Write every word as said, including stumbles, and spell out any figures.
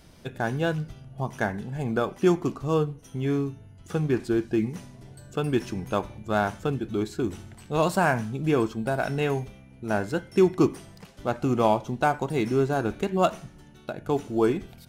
cá nhân hoặc cả những hành động tiêu cực hơn như phân biệt giới tính, phân biệt chủng tộc và phân biệt đối xử. Rõ ràng những điều chúng ta đã nêu là rất tiêu cực và từ đó chúng ta có thể đưa ra được kết luận tại câu cuối